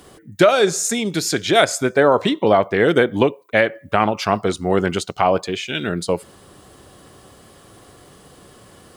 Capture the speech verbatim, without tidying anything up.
does seem to suggest that there are people out there that look at Donald Trump as more than just a politician or and so forth.